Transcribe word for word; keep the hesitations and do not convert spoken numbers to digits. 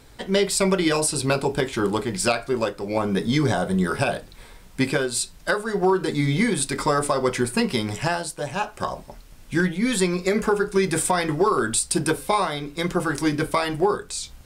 It makes somebody else's mental picture look exactly like the one that you have in your head, because every word that you use to clarify what you're thinking has the hat problem. You're using imperfectly defined words to define imperfectly defined words.